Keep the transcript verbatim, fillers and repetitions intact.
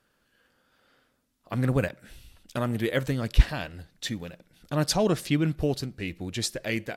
I'm going to win it. And I'm going to do everything I can to win it. And I told a few important people just to aid that